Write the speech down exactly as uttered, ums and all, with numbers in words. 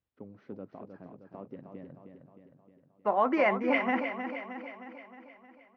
中式的早餐早点店。早点店。